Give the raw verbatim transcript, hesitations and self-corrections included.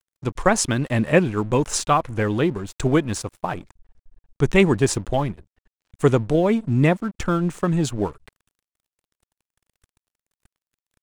The pressman and editor both stopped their labors to witness a fight. But they were disappointed, for the boy never turned from his work.